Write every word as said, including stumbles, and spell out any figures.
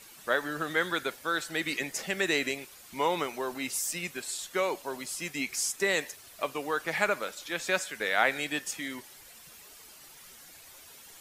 right? We remember the first maybe intimidating moment where we see the scope, where we see the extent of the work ahead of us. Just yesterday, I needed to